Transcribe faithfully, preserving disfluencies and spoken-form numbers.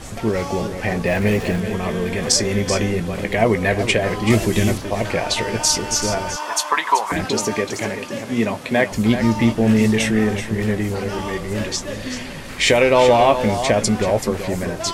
we're a global pandemic and we're not really getting to see anybody. And like, I would never chat with you if we didn't have a podcast, right? It's it's uh, it's pretty cool, man. Just to get to kind of, you know, connect, meet new people in the industry, in the community, whatever it may be, and just shut it all off and chat some golf for a few minutes.